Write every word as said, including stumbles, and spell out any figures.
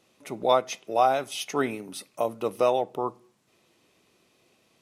to watch live streams of developer